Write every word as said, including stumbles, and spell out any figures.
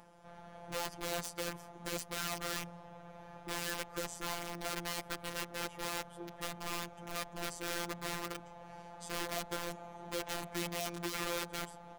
northwest of this boundary. Line across the waterway from the North Rocks will come on to northwest of the border. So like the, the L P one bureau, there's